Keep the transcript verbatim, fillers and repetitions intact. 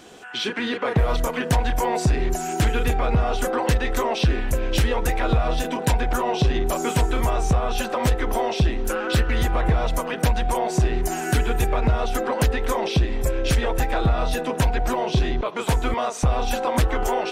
J'ai plié bagage, pas pris le temps d'y penser. Plus de dépannage, le plan est déclenché. Je suis en décalage, j'ai tout le temps des planchers. Pas besoin de massage, juste un mec branché. J'ai plié bagage, pas pris le temps d'y penser. Plus de dépannage, le plan est déclenché. Je suis en décalage, j'ai tout le temps des planchers. Pas besoin de massage, juste un mec branché.